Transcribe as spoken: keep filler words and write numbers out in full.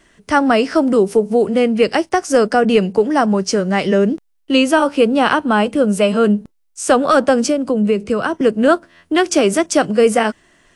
Thang máy không đủ phục vụ nên việc ách tắc giờ cao điểm cũng là một trở ngại lớn, lý do khiến nhà áp mái thường rẻ hơn. Sống ở tầng trên cùng việc thiếu áp lực nước, nước chảy rất chậm gây ra